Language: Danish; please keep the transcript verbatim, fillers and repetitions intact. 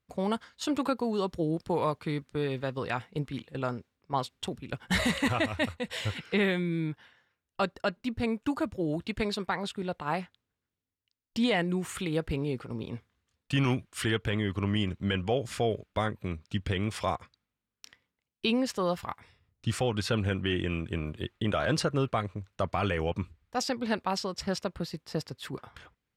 kroner, som du kan gå ud og bruge på at købe, hvad ved jeg, en bil eller en, meget, to biler. øhm, og, og de penge, du kan bruge, de penge, som banken skylder dig, de er nu flere penge i økonomien. De er nu flere penge i økonomien, men hvor får banken de penge fra? Ingen steder fra. De får det simpelthen ved en, en, en der er ansat nede i banken, der bare laver dem. Der simpelthen bare sidder og taster på sit tastatur.